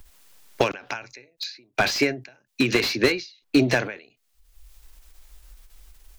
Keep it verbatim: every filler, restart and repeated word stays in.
Bonaparte s'impacienta i decideix intervenir.